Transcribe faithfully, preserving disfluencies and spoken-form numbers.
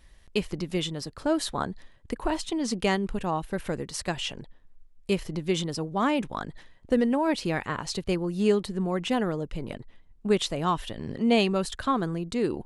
If the division is a close one, the question is again put off for further discussion. If the division is a wide one, the minority are asked if they will yield to the more general opinion, which they often, nay, most commonly do.